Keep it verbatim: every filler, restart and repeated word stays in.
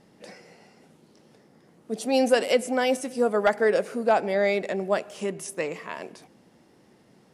Which means that it's nice if you have a record of who got married and what kids they had.